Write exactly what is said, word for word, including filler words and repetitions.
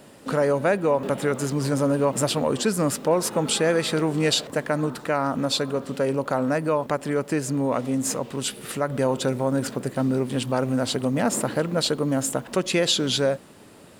krajowego patriotyzmu związanego z naszą ojczyzną, z Polską, przejawia się również taka nutka naszego tutaj lokalnego patriotyzmu, a więc oprócz flag biało-czerwonych spotykamy również barwy naszego miasta, herb naszego miasta. To cieszy, że